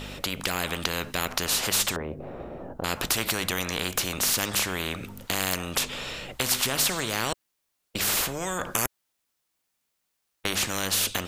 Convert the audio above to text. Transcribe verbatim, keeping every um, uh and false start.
deep dive into Baptist history, uh, particularly during the eighteenth century, and it's just a reality for our nationalists and